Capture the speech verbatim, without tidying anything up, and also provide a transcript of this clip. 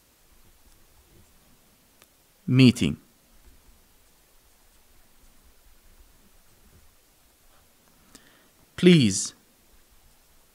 meeting, please,